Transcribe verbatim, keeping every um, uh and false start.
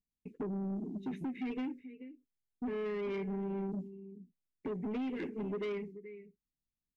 لكن مش أحسن حاجة. آه، يعني طب ليه بقى في البداية؟